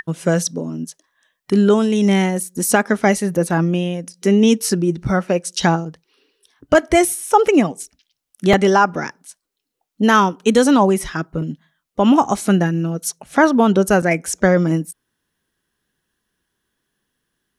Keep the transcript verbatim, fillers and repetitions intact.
of firstborns. The loneliness, the sacrifices that are made, the need to be the perfect child. But there's something else. You're the lab rat. Now, it doesn't always happen, but more often than not, firstborn daughters are experiments.